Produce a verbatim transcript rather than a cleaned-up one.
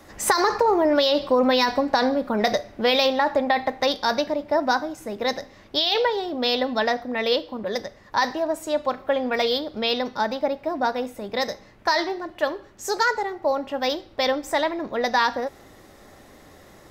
சமத்துவமின்மையை கூர்மையாக்கும் தன்மை கொண்டது. வேலையில்லா திண்டாட்டத்தை அதிகரிக்க வகை செய்கிறது. ஏழ்மையை மேலும் வளர்க்கும் நிலையை கொண்டுள்ளது. அத்தியாவசிய பொருட்களின் விலையை மேலும் அதிகரிக்க வகை செய்கிறது. கல்வி மற்றும் சுகாதாரம் போன்றவை பெரும் செலவினம் உள்ளதாக